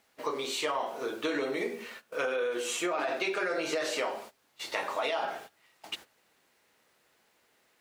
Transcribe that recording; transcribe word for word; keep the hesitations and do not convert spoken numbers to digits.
Commission de l'ONU euh, sur la décolonisation. C'est incroyable.